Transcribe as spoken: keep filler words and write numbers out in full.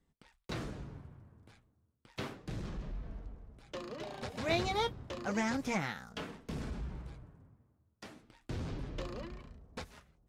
Bringing it around town.